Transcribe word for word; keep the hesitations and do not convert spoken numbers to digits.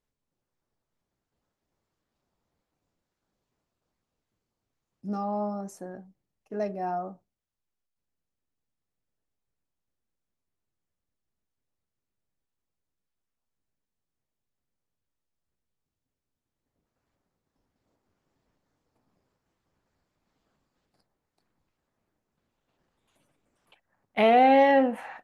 Nossa, que legal. É,